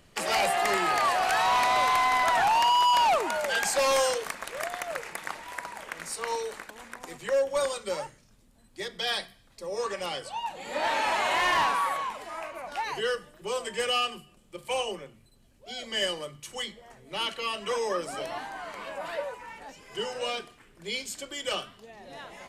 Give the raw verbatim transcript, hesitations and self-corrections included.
last three years. And so, and so, if you're willing to get back to organizing, if you're willing to get on the phone and email and tweet, and knock on doors, and do what needs to be done